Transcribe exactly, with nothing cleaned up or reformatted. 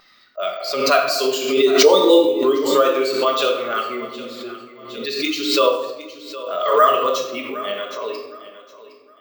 uh, some type of social media. Join local groups, right? There's a bunch of them around here. And just get yourself uh, around a bunch of people, man.